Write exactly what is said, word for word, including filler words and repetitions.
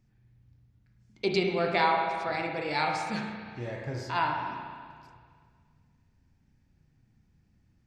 it didn't work out for anybody else. Yeah, because... Um,